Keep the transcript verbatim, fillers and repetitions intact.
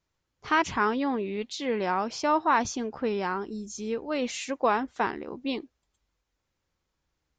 它常用于治疗消化性溃疡以及胃食管反流病。